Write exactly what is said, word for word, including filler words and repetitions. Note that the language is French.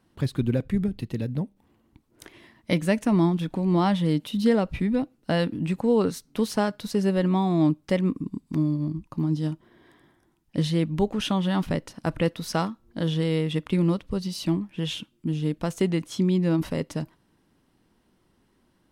presque de la pub, tu étais là-dedans ? Exactement. Du coup, moi, j'ai étudié la pub. Euh, du coup, tout ça, tous ces événements ont tellement... Ont, comment dire ? J'ai beaucoup changé, en fait. Après tout ça, j'ai, j'ai pris une autre position. J'ai, j'ai passé des timides, en fait.